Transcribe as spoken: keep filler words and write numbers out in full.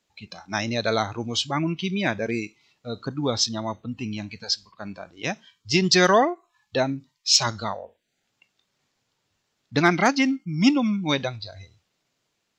kita. Nah, ini adalah rumus bangun kimia dari uh, kedua senyawa penting yang kita sebutkan tadi ya, gingerol dan sagaol. Dengan rajin minum wedang jahe,